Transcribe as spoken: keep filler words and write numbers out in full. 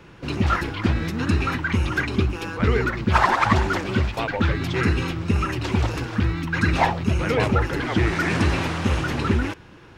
Baru ya.